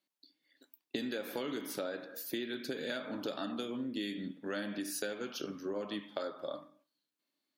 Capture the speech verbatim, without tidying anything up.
In der Folgezeit fehdete er unter anderem gegen Randy Savage und Roddy Piper.